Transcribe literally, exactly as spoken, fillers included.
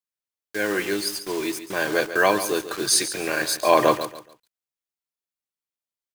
Very useful is my web browser could synchronize all of